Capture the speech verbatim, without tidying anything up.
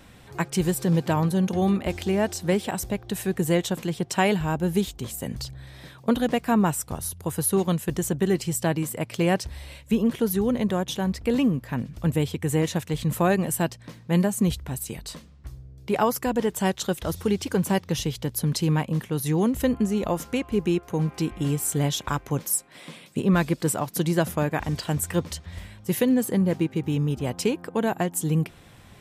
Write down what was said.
Aktivistin mit Down-Syndrom erklärt, welche Aspekte für gesellschaftliche Teilhabe wichtig sind. Und Rebecca Maskos, Professorin für Disability Studies, erklärt, wie Inklusion in Deutschland gelingen kann und welche gesellschaftlichen Folgen es hat, wenn das nicht passiert. Die Ausgabe der Zeitschrift aus Politik und Zeitgeschichte zum Thema Inklusion finden Sie auf b p b punkt d e slash a putz. Wie immer gibt es auch zu dieser Folge ein Transkript. Sie finden es in der B P B Mediathek oder als Link